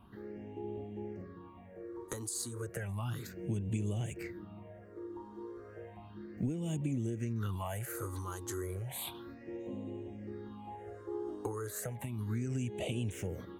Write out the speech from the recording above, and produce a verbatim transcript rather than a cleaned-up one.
and see what their life would be like. Will I be living the life of my dreams? Or is something really painful